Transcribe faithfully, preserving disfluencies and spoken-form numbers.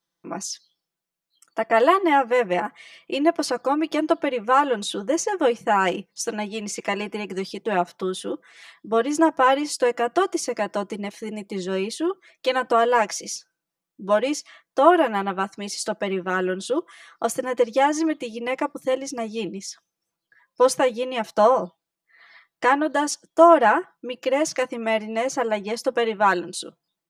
μας. Τα καλά νέα βέβαια είναι πως ακόμη και αν το περιβάλλον σου δεν σε βοηθάει στο να γίνεις η καλύτερη εκδοχή του εαυτού σου, μπορείς να πάρεις το εκατό τοις εκατό την ευθύνη της ζωής σου και να το αλλάξεις. Μπορείς τώρα να αναβαθμίσεις το περιβάλλον σου, ώστε να ταιριάζει με τη γυναίκα που θέλεις να γίνεις. Πώς θα γίνει αυτό? Κάνοντας τώρα μικρές καθημερινές αλλαγές στο περιβάλλον σου.